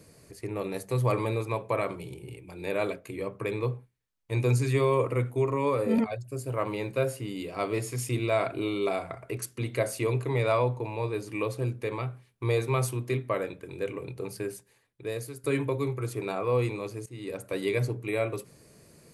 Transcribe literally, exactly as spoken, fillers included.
siendo honestos, o al menos no para mi manera a la que yo aprendo. Entonces yo recurro eh, Ujú. a estas herramientas y a veces sí la, la explicación que me da o cómo desglosa el tema me es más útil para entenderlo. Entonces de eso estoy un poco impresionado y no sé si hasta llega a suplir a los